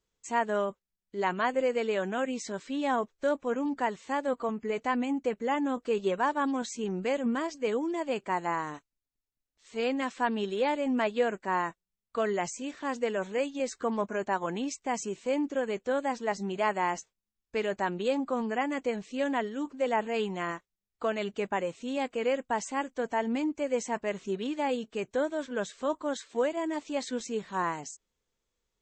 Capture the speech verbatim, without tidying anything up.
Sado. La madre de Leonor y Sofía optó por un calzado completamente plano que llevábamos sin ver más de una década. Cena familiar en Mallorca, con las hijas de los reyes como protagonistas y centro de todas las miradas, pero también con gran atención al look de la reina, con el que parecía querer pasar totalmente desapercibida y que todos los focos fueran hacia sus hijas.